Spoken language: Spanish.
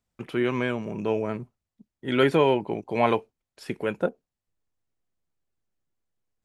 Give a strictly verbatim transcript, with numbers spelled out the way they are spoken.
Construyó el medio mundo, weón. Y lo hizo co- como, a los cincuenta.